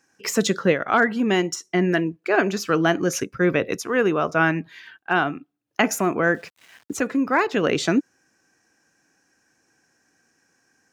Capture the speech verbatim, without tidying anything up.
such a clear argument and then go and just relentlessly prove it. It's really well done. Um, excellent work. So congratulations.